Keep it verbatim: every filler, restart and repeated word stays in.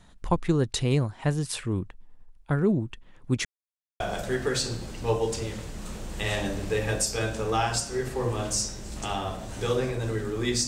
popular tale has its root, a root which... A three-person mobile team, and they had spent the last three or four months uh, building, and then we released